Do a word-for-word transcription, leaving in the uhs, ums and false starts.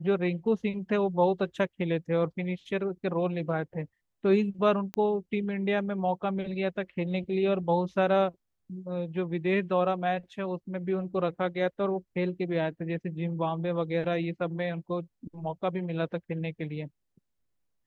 जो रिंकू सिंह थे वो बहुत अच्छा खेले थे और फिनिशर के रोल निभाए थे। तो इस बार उनको टीम इंडिया में मौका मिल गया था खेलने के लिए, और बहुत सारा अ, जो विदेश दौरा मैच है उसमें भी उनको रखा गया था और वो खेल के भी आए थे, जैसे जिम्बाब्वे वगैरह ये सब में उनको मौका भी मिला था खेलने के लिए।